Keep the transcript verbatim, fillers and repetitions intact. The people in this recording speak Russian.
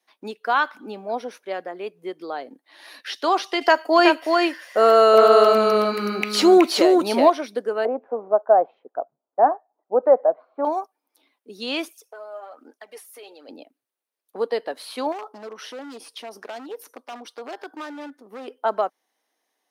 никак не можешь преодолеть дедлайн. Что ж ты такой, такой э, тютя, не можешь договориться с заказчиком? Да? Вот это все есть э, обесценивание. Вот это все нарушение сейчас границ, потому что в этот момент вы обобщаете